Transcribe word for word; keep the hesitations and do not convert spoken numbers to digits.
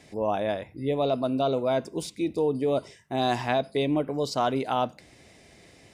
वो आया है, ये वाला बंदा लगाया, तो उसकी तो जो है पेमेंट वो सारी आप